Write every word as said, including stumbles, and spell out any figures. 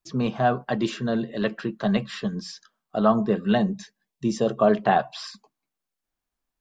may have additional electric connections along their length; these are called taps.